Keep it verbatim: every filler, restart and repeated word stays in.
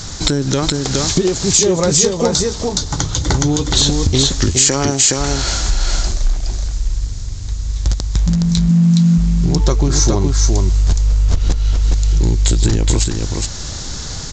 Да, да, да. Я включаю в розетку. розетку. Вот, вот. И включаю. включаю. Вот такой вот фон. Такой фон. Вот это я просто, я просто.